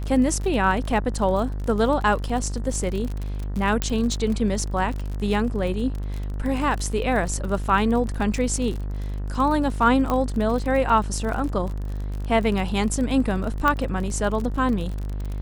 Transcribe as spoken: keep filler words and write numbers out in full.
Can this be I, Capitola, the little outcast of the city, now changed into Miss Black, the young lady, perhaps the heiress of a fine old country seat, calling a fine old military officer uncle, having a handsome income of pocket money settled upon me?